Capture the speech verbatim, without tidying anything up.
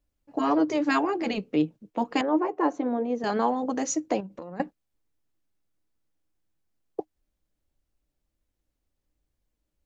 quando tiver uma gripe, porque não vai estar se imunizando ao longo desse tempo, né?